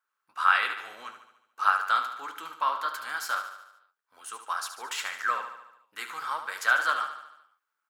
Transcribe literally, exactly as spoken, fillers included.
भायर भोंवून भारतांत परतून पावता थंय आसा. म्हजो पासपोर्ट शेणलो देखून हांव बेजार जालां.